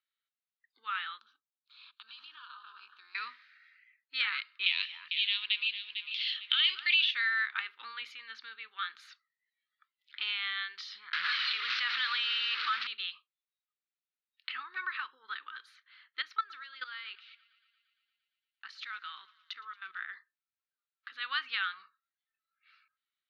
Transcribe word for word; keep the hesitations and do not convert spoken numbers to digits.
Wild. And maybe not all the way through. Yeah. Yeah. yeah. You know what I mean? I'm pretty sure I've only seen this movie once. And yeah. it was definitely on T V. I don't remember how old I was. This one's really like a struggle to remember. Because I was young.